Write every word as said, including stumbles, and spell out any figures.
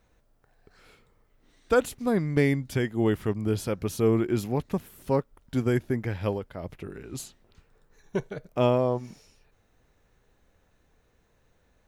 That's my main takeaway from this episode is what the fuck do they think a helicopter is? um,